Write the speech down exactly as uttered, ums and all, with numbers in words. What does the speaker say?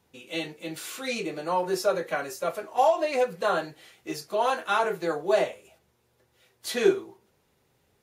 and, and freedom and all this other kind of stuff. And all they have done is gone out of their way to